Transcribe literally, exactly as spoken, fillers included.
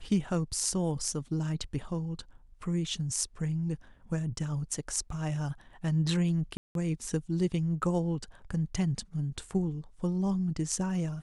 He hopes source of light behold, fruition spring, where doubts expire, and drink waves of living gold, contentment full for long desire.